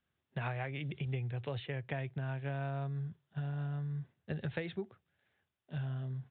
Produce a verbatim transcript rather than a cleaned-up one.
Nou ja, ik, ik denk dat als je kijkt naar um, um, een, een Facebook... Um,